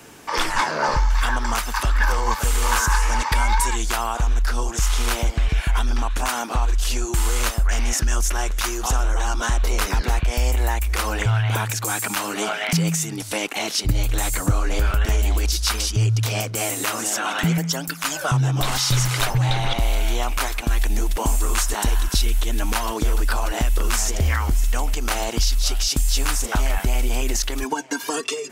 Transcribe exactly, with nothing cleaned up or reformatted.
I'm a motherfucking overlist. When it comes to the yard, I'm the coolest kid. I'm in my prime barbecue rib, and it smells like pubes all around my dick. I blockade like a goalie, pockets guacamole. Checks in effect at your neck like a rollie. Lady with your chick, she ate the cat daddy lonely. So I leave a jungle fever, I'm the mall, she's a Chloe. Yeah, I'm cracking like a newborn rooster. Take your chick in the mall, yeah, we call that boosting. Don't get mad, it's your chick, she choosing. Cat daddy haters screaming, what the fuck, hey?